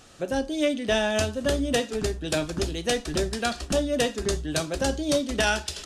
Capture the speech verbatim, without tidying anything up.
Batati ain't da, the day you let to live it up, the day to live it up, the day to live it up, batati ain't da.